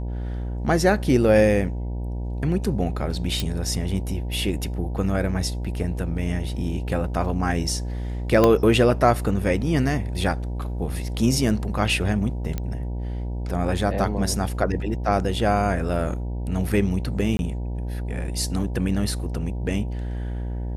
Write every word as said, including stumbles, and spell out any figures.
Mas é aquilo, é... É muito bom, cara, os bichinhos, assim, a gente chega, tipo, quando eu era mais pequeno também, e que ela tava mais... Que ela, hoje ela tá ficando velhinha, né? Já, pô, quinze anos pra um cachorro é muito tempo, né? Então ela já é, tá mano. começando a ficar debilitada já, ela não vê muito bem, não, também não escuta muito bem.